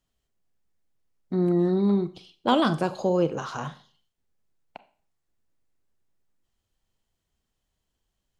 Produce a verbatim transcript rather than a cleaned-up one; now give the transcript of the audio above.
อืมแล้วหลังจากโควิดล่ะคะ